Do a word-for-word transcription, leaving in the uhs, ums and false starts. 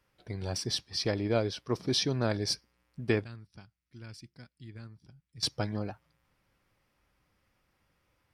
En las especialidades profesionales de danza clásica y danza española.